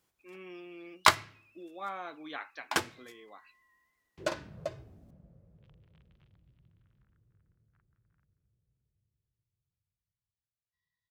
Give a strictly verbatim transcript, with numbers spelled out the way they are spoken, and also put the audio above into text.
อืมกูว่ากูอยากจัดในทะเลว่ะ